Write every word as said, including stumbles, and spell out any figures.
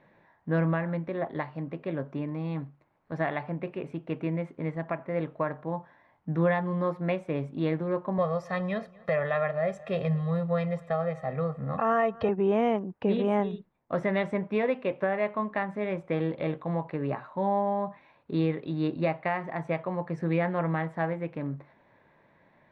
Normalmente la, la gente que lo tiene, o sea, la gente que sí que tiene en esa parte del cuerpo duran unos meses y él duró como dos años, pero la verdad es que en muy buen estado de salud, ¿no? Ay, qué bien, qué Sí, bien. sí. O sea, en el sentido de que todavía con cáncer, este, él, él como que viajó y, y, y acá hacía como que su vida normal, ¿sabes? De que